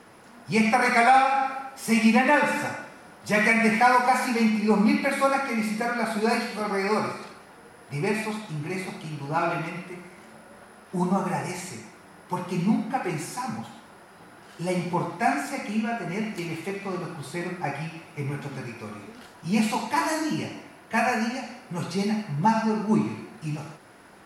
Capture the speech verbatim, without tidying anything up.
Y esta recalada seguirá en alza, ya que han dejado casi veintidós mil personas que visitaron la ciudad y sus alrededores. Diversos ingresos que indudablemente uno agradece, porque nunca pensamos la importancia que iba a tener el efecto de los cruceros aquí en nuestro territorio. Y eso cada día, cada día nos llena más de orgullo y nos